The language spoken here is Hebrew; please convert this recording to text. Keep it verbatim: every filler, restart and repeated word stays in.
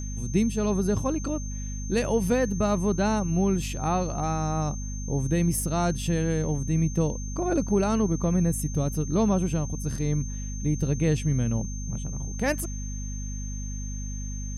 העובדים שלו, וזה יכול לקרות לעובד בעבודה מול שאר העובדי משרד שעובדים איתו. קורה לכולנו בכל מיני סיטואציות, לא משהו שאנחנו צריכים להתרגש ממנו. מה שאנחנו כן צריכים